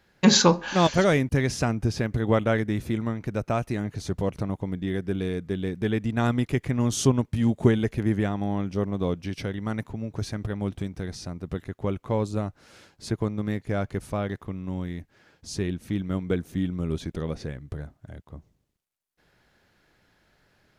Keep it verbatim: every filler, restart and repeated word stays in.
penso. No, però è interessante sempre guardare dei film anche datati, anche se portano, come dire, delle, delle- delle dinamiche che non sono più quelle che viviamo al giorno d'oggi, cioè rimane comunque sempre molto interessante perché qualcosa, secondo me, che ha a che fare con noi, se il film è un bel film, lo si trova sempre, ecco.